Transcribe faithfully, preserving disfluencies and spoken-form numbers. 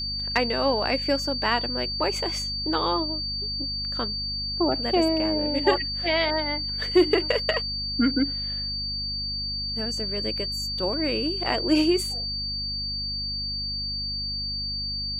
I know. I feel so bad. I'm like, Moises, no. Come. Let us gather. That was a really good story, at least.